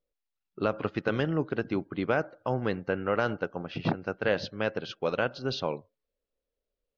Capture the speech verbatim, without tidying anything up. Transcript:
L'aprofitament lucratiu privat augmenta en noranta coma seixanta-tres metres quadrats de sòl.